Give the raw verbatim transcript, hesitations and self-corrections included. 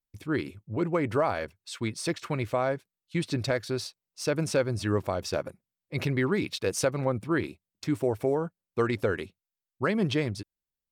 three Woodway Drive, Suite six twenty-five, Houston, Texas seven seven zero five seven, and can be reached at seven one three, two four four, three zero three zero. Raymond James